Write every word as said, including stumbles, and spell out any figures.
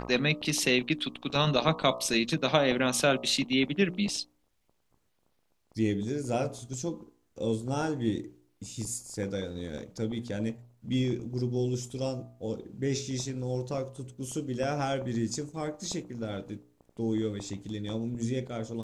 Demek ki sevgi tutkudan daha kapsayıcı, daha evrensel bir şey diyebilir miyiz? Diyebiliriz. Zaten tutku çok öznel bir hisse dayanıyor. Tabii ki hani bir grubu oluşturan o beş kişinin ortak tutkusu bile her biri için farklı şekillerde doğuyor ve şekilleniyor. Ama müziğe karşı olan